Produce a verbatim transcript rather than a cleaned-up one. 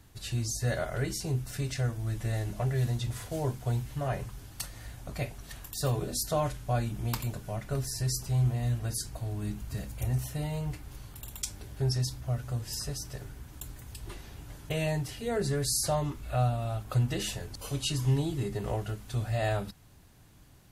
which is a recent feature within Unreal Engine four point nine. Okay, so let's start by making a particle system, and let's call it uh, anything. Open this particle system, and here there's some uh, conditions which is needed in order to have